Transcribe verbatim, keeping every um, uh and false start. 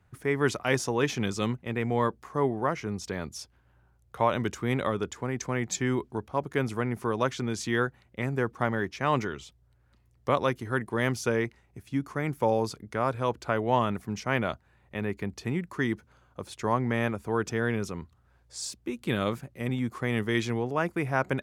who favors isolationism and a more pro-Russian stance. Caught in between are the twenty twenty-two Republicans running for election this year and their primary challengers. But like you heard Graham say, if Ukraine falls, God help Taiwan from China and a continued creep of strongman authoritarianism. Speaking of, any Ukraine invasion will likely happen